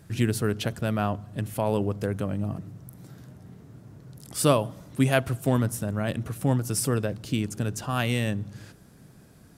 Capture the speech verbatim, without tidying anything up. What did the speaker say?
you to sort of check them out and follow what they're going on. So we have performance then, right? And performance is sort of that key. It's going to tie in